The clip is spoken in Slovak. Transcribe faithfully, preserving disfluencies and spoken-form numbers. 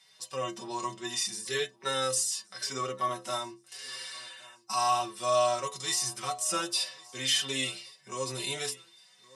Spravili to bol rok dvetisícdevätnásť, ak si dobre pamätám. A v roku dvetisícdvadsať prišli rôzne invest-